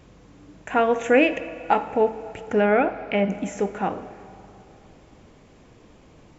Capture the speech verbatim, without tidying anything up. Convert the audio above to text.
Caltrate, Atopiclair, and Isocal.